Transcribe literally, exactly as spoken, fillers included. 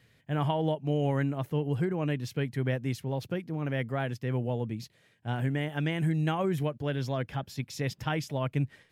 and a whole lot more. And I thought, well, who do I need to speak to about this? Well, I'll speak to one of our greatest ever Wallabies, uh, who man, a man who knows what Bledisloe Cup success tastes like. And